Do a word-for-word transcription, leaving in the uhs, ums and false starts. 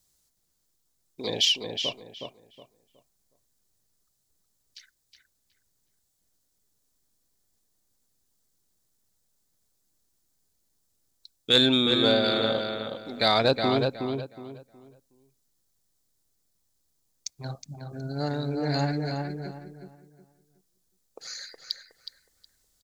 ماشي صح صح صح. فيلم آه، جعلتني.